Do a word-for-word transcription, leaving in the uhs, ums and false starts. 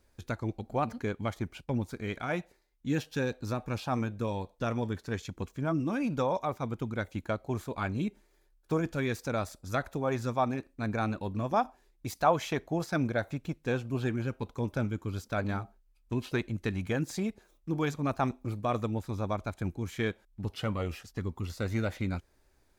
taką okładkę właśnie przy pomocy A I. Jeszcze zapraszamy do darmowych treści pod filmem, no i do alfabetu grafika kursu Ani, który to jest teraz zaktualizowany, nagrany od nowa i stał się kursem grafiki też w dużej mierze pod kątem wykorzystania sztucznej inteligencji, no bo jest ona tam już bardzo mocno zawarta w tym kursie, bo trzeba już z tego korzystać, nie da się inaczej.